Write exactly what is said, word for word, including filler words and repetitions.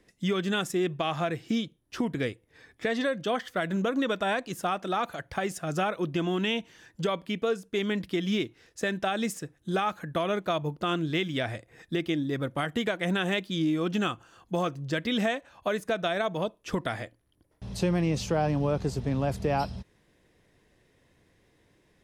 योजना से बाहर ही छूट गए। ट्रेजरर जॉश फ्रैडनबर्ग ने बताया कि सात लाख अट्ठाईस हजार उद्यमों ने जॉब कीपर्स पेमेंट के लिए सैंतालीस लाख डॉलर का भुगतान ले लिया है, लेकिन लेबर पार्टी का कहना है कि ये योजना बहुत जटिल है और इसका दायरा बहुत छोटा है। Too many Australian workers have been left out.